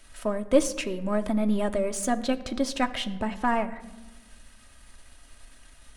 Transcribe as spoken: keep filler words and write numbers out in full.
for this tree more than any other is subject to destruction by fire.